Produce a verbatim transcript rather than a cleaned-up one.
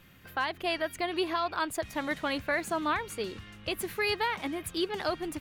five K that's going to be held on September twenty-first on Larmsey. It's a free event and it's even open to